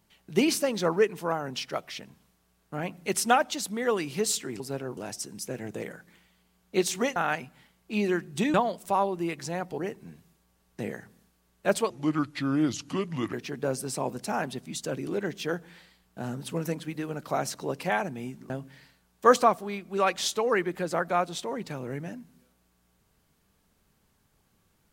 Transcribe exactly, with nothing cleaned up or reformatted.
These things are written for our instruction, right? It's not just merely history that are lessons that are there. It's written, I either do or don't follow the example written there. That's what literature is, good literature. Literature does this all the time. If you study literature, um, it's one of the things we do in a classical academy. You know, first off, we, we like story because our God's a storyteller, amen?